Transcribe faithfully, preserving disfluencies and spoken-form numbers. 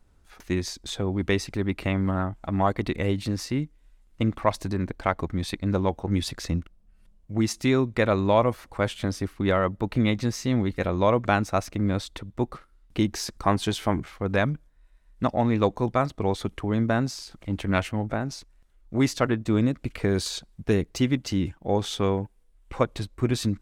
this. So we basically became a, a marketing agency encrusted in the Kraków music, in the local music scene. We still get a lot of questions if we are a booking agency, and we get a lot of bands asking us to book gigs, concerts from for them. Not only local bands, but also touring bands, international bands. We started doing it because the activity also put, put us in